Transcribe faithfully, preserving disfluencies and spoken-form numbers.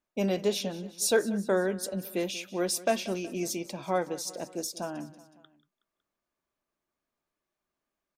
In addition, certain birds and fish were especially easy to harvest at this time.